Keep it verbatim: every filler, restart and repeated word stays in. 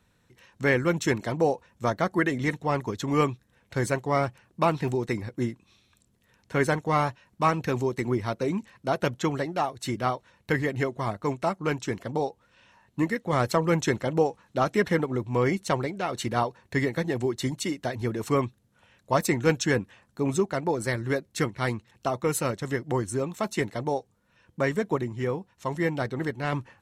về luân chuyển cán bộ và các quy định liên quan của Trung ương. Thời gian qua, Ban Thường vụ Tỉnh ủy Thời gian qua, Ban Thường vụ Tỉnh ủy Hà Tĩnh đã tập trung lãnh đạo chỉ đạo thực hiện hiệu quả công tác luân chuyển cán bộ. Những kết quả trong luân chuyển cán bộ đã tiếp thêm động lực mới trong lãnh đạo chỉ đạo thực hiện các nhiệm vụ chính trị tại nhiều địa phương. Quá trình luân chuyển cũng giúp cán bộ rèn luyện, trưởng thành, tạo cơ sở cho việc bồi dưỡng, phát triển cán bộ. Bài viết của Đình Hiếu, phóng viên Đài Tiếng nói Việt Nam